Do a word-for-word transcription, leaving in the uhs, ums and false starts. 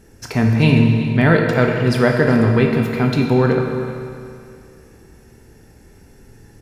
his campaign, Merritt touted his record on the Wake of County Board of